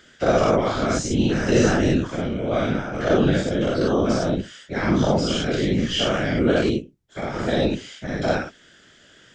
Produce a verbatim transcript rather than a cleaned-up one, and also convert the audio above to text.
أربع سنين تسعين كون فريق مثلا يا عم خمستاشر ألفين في الشهر يعملوا لك إيه؟ فاهم؟ يعني أنت